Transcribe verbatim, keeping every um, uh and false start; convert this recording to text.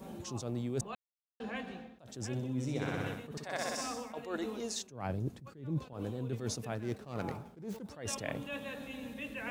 Elections on the U S such as in Louisiana or Texas. Alberta is striving to create employment and diversify the economy, but is the price tag.